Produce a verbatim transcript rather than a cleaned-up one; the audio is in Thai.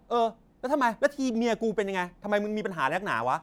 เออแล้วทำไมแล้วทีเมียกูเป็นยังไงทำไมมึงมีปัญหาแรกหนาวะ